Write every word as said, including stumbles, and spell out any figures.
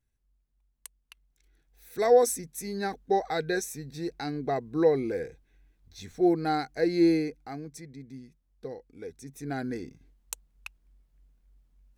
Flawɔsiti nyakpɔ aɖe si dzi aŋgba blɔ le dziƒo na eye aŋutiɖiɖi tɔ le titina nɛ.